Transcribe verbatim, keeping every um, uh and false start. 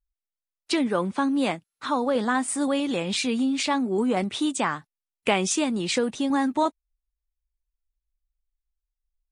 阵容方面，号位拉斯威廉士因伤无缘披甲。感谢你收听安播。